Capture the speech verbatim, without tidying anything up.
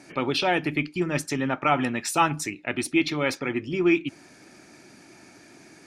повышает эффективность целенаправленных санкций, обеспечивая справедливый и